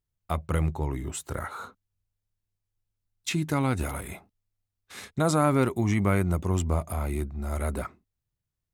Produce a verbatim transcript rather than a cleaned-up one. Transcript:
a premkol ju strach. Čítala ďalej. Na záver už iba jedna prosba a jedna rada.